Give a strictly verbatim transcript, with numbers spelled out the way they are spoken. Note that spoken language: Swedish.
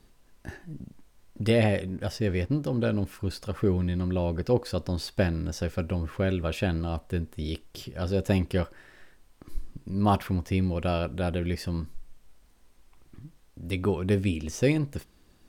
det är, alltså jag vet inte om det är någon frustration inom laget också, att de spänner sig för att de själva känner att det inte gick. Alltså jag tänker matchen mot Timrå där, där det liksom det går, det vill sig inte